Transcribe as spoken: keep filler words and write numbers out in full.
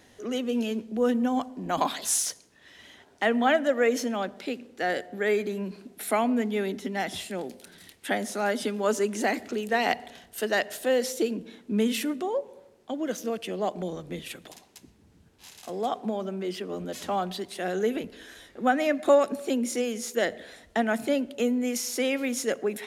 living in were not nice. And one of the reasons I picked the reading from the New International Translation was exactly that. For that first thing, miserable, I would have thought you're a lot more than miserable. A lot more than miserable in the times that you're living. One of the important things is that, and I think in this series that we've